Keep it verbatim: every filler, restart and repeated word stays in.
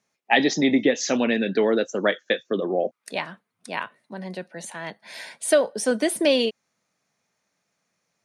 I just need to get someone in the door that's the right fit for the role. Yeah. Yeah. one hundred percent. So, so this may